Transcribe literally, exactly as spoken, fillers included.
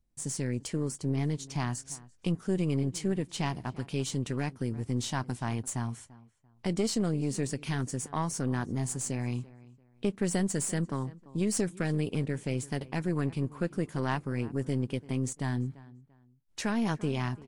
necessary tools to manage tasks, including an intuitive chat application directly within Shopify itself. Additional users' accounts is also not necessary. It presents a simple, user-friendly interface that everyone can quickly collaborate within to get things done. Try out the app,